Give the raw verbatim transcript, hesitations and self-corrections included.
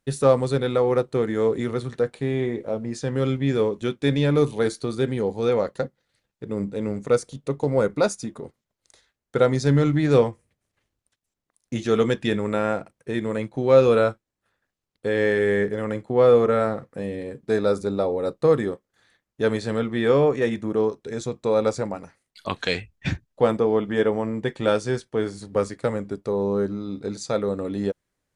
Estábamos en el laboratorio y resulta que a mí se me olvidó, yo tenía los restos de mi ojo de vaca en un, en un frasquito como de plástico, pero a mí se me olvidó y yo lo metí en una, en una incubadora, eh, en una incubadora eh, de las del laboratorio y a mí se me olvidó y ahí duró eso toda la semana. Ok. Cuando volvieron de clases, pues básicamente todo el, el salón olía.